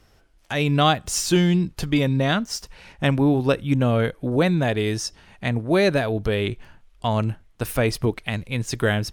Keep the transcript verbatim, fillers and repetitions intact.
a night soon to be announced, and we will let you know when that is and where that will be on the Facebook and Instagrams.